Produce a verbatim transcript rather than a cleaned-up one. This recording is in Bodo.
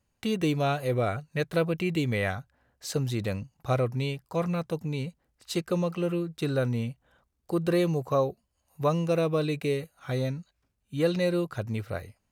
टी दैमा एबा नेत्रावती दैमाया सोमजिदों भारतनि कर्नाटकनि चिक्कमगलुरु जिल्लानि कुद्रेमुखआव बंगराबालिगे हायेन, येलनेरू घाटनिफ्राय।